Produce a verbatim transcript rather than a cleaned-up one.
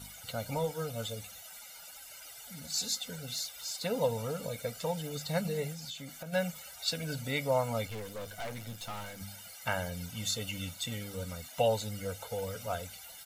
can I come over? And I was like, my sister's still over. Like, I told you it was ten days. She, and then she sent me this big, long, like, here, look, I had a good time, and you said you did too, and, like, balls in your court, like,